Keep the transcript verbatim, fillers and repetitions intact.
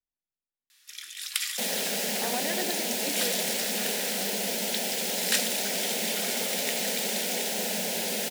I wonder if it's a